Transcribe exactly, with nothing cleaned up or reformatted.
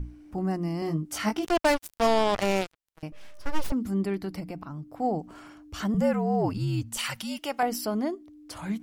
보면은 자기개발서에 서 계신 분들도 되게 많고 반대로 이 자기개발서는 절대